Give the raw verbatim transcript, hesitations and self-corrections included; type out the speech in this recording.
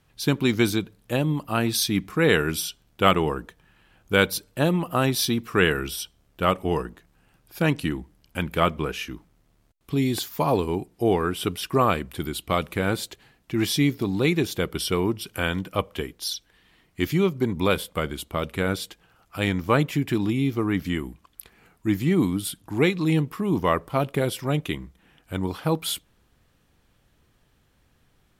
Simply visit m i c prayers dot org. That's m i c prayers dot org. Thank you, and God bless you. Please follow or subscribe to this podcast to receive the latest episodes and updates. If you have been blessed by this podcast, I invite you to leave a review. Reviews greatly improve our podcast ranking and will help spread